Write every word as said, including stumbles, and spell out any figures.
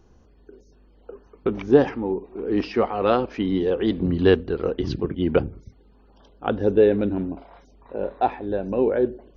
زاحموا الشعراء في عيد ميلاد الرئيس بورقيبة، عاد هدايا منهم أحلى موعد